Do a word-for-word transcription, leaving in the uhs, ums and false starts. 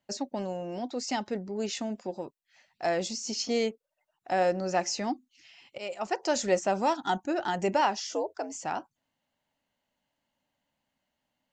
façon qu'on nous monte aussi un peu le bourrichon pour euh, justifier euh, nos actions. Et en fait, toi, je voulais savoir un peu un débat à chaud comme ça.